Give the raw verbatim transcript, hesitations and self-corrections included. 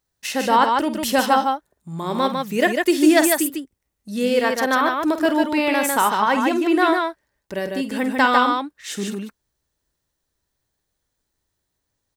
शतातृभ्यः मम विरक्तिः अस्ति ये रचनात्मकरूपेण साहाय्यं विना प्रतिघण्टां शुल्कं